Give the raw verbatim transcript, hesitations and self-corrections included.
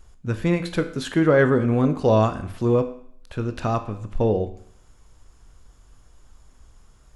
The phoenix took the screwdriver in one claw and flew up to the top of the pole.